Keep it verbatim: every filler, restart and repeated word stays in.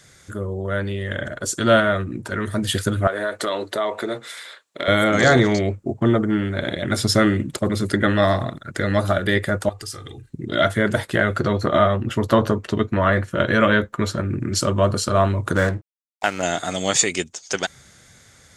ويعني أسئلة تقريبا محدش يختلف عليها، تبقى ممتعة وكده. آه يعني بالظبط. و- وكنا بن يعني الناس مثلا بتقعد مثلا تجمع تجمعات عائلية كده، تقعد تسأل بيبقى فيها ضحك يعني وكده، وتبقى مش مرتبطة بتوبيك معين. فإيه رأيك مثلا نسأل بعض أسئلة عامة وكده يعني؟ انا انا موافق جدا. تبقى